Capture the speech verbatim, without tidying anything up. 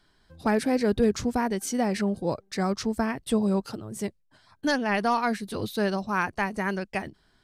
怀揣着对出发的期待生活，只要出发就会有可能性。那来到二十九岁的话，大家的感